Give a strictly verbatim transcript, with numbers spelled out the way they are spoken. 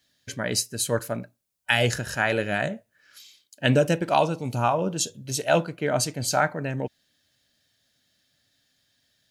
maar is het een soort van eigen geilerij. En dat heb ik altijd onthouden. Dus, dus elke keer als ik een zaakwaarnemer